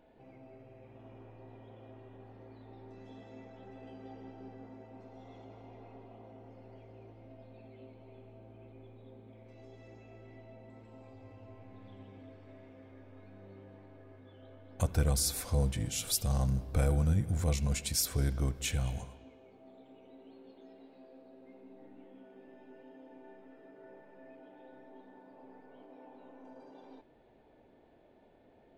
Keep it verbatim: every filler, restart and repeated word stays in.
A teraz wchodzisz w stan pełnej uważności swojego ciała.